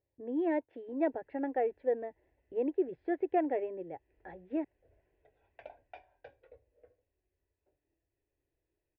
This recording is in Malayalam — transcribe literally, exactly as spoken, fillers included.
നീ ആ ചീഞ്ഞ ഭക്ഷണം കഴിച്ചുവെന്ന് എനിക്ക് വിശ്വസിക്കാൻ കഴിയുന്നില്ല. അയ്യ.